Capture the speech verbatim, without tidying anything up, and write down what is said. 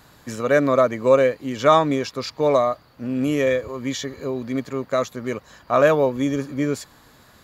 izvanredno radi gore i žao mi je što škola nije više u Dimitrovgradu kao što je bilo. Ali evo, vidio se